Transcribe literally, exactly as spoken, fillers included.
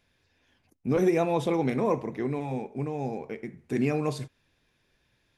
No es, digamos, algo menor, porque uno, uno eh, tenía unos